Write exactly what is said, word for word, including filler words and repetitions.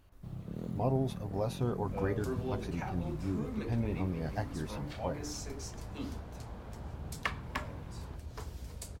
Models of lesser or greater complexity can be used depending on the accuracy required.